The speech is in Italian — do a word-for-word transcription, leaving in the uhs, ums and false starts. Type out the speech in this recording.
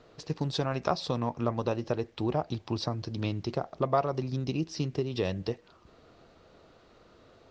Queste funzionalità sono la modalità lettura, il pulsante dimentica, la barra degli indirizzi intelligente.